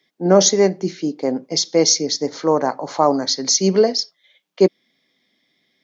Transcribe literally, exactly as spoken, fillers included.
No s'identifiquen espècies de flora o fauna sensibles que visquin a l'illa.